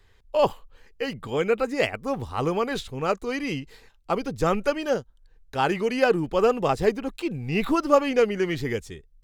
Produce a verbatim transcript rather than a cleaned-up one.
ওহ! এই গয়নাটা যে এত ভালো মানের সোনার তৈরি আমি তো জানতামই না। কারিগরি আর উপাদান বাছাই দুটো কি নিখুঁতভাবেই না মিলেমিশে গেছে!